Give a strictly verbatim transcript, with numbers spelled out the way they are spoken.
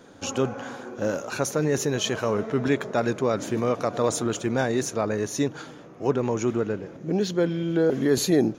جدد خاصة ياسين الشيخاوي الببليك تاع الاتوال في مواقع التواصل الاجتماعي يسأل على ياسين غدا موجود ولا لا؟ بالنسبة لياسين